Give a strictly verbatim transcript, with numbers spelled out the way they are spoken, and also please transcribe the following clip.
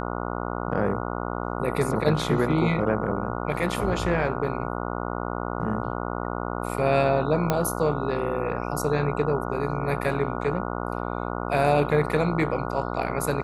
ايوه. لكن بس ما ما كانش كانش في بينكم فيه، كلام قوي يعني. ما كانش في مشاعر بينا. مم. فلما يا اسطى اللي حصل يعني كده، وابتديت ان انا اكلم وكده، آه كان الكلام بيبقى متقطع، يعني مثلا